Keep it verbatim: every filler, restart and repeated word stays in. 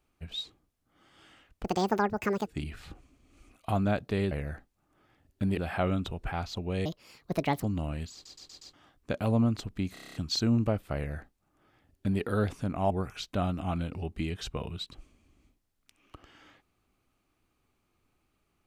But the day of the Lord will come like a thief. On that day, and the heavens will pass away with a dreadful noise. The elements will be consumed by fire, and the earth and all works done on it will be exposed.